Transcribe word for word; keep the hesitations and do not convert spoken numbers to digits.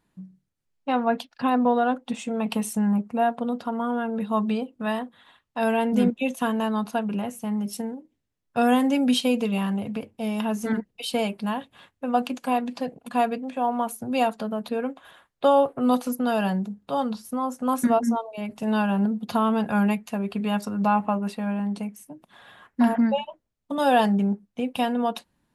Ya vakit kaybı olarak düşünme kesinlikle. Bunu tamamen bir hobi ve Hı. öğrendiğim bir tane nota bile senin için öğrendiğim bir şeydir yani. Bir e, hazine Hı. bir şey ekler ve vakit kaybı kaybetmiş olmazsın. Bir haftada atıyorum. Do notasını öğrendim. Do notasını nasıl, Hı nasıl hı. basmam gerektiğini öğrendim. Bu tamamen örnek tabii ki. Bir haftada daha fazla şey öğreneceksin. Hı Ee, hı. ve bunu öğrendim deyip kendimi motive